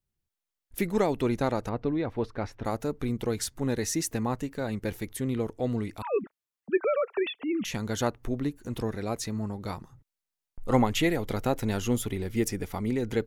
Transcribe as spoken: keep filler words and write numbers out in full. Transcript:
Figura autoritară a tatălui a fost castrată printr-o expunere sistematică a imperfecțiunilor omului declarat creștin și angajat public într-o relație monogamă. Romancierii au tratat neajunsurile vieții de familie drept